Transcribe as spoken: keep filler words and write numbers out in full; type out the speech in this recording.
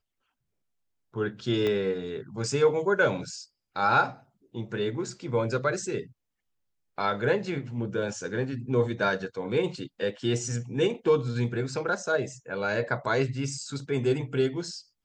Porque você e eu concordamos, há empregos que vão desaparecer. A grande mudança, a grande novidade atualmente é que esses nem todos os empregos são braçais. Ela é capaz de suspender empregos